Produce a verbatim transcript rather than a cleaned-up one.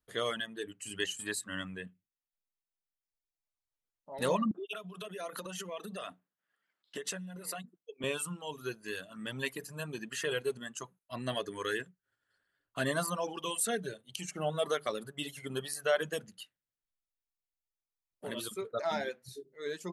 Ya önemli değil. üç yüz beş yüz yesin önemli değil. Ne Ama oğlum bir ara burada bir arkadaşı vardı da geçenlerde hı, sanki mezun mu oldu dedi. Hani memleketinden mi dedi. Bir şeyler dedi ben çok anlamadım orayı. Hani en azından o burada olsaydı iki üç gün onlar da kalırdı. bir iki günde biz idare ederdik. Hani bizim orası ha, evet öyle çok